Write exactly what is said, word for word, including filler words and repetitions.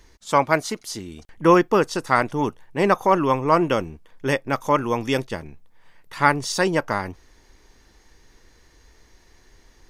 สองพันสิบสี่โดยเปิดสถานทูตในนครหลวงลอนดอนและนครหลวงเวียงจันทน์ท่านไสยการ